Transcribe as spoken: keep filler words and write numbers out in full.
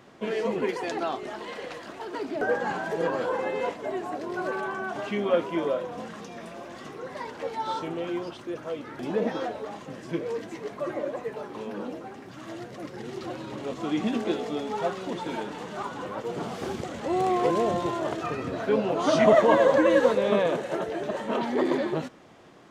ゆっくりしてんな。求愛求愛。指名をして入っていないでしょ。それいるけど、それ格好してるやつ。でも尻尾が綺麗だね。